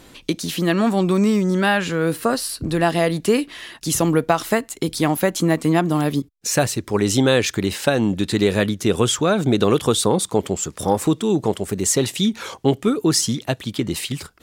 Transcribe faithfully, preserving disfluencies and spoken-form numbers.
et qui finalement vont donner une image fausse de la réalité qui semble parfaite et qui est en fait inatteignable dans la vie. Ça, c'est pour les images que les fans de télé-réalité reçoivent, mais dans l'autre sens, quand on se prend en photo ou quand on fait des selfies, on peut aussi appliquer des filtres.